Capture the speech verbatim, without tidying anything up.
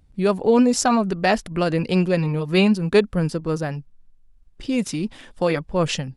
You have only some of the best blood in England in your veins and good principles and piety for your portion.